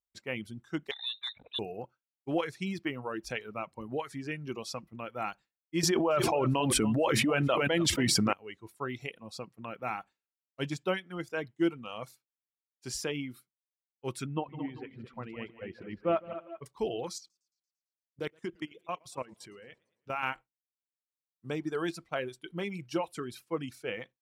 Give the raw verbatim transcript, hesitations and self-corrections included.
games and could get score. But what if he's being rotated at that point? What if he's injured or something like that? Is it worth holding on to him? What if you end up bench boosting that week or free hitting or something like that? I just don't know if they're good enough to save or to not use it in twenty-eight, basically. But, of course, there could be upside to it that maybe there is a player that's... Maybe Jota is fully fit